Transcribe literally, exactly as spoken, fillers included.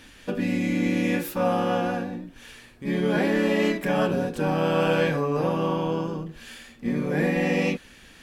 Be fine. You ain't gonna die alone. You ain't